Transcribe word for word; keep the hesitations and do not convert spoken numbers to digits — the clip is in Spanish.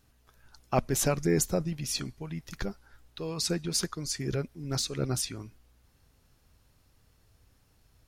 A pesar de esta división política, todos ellos se consideran una sola nación.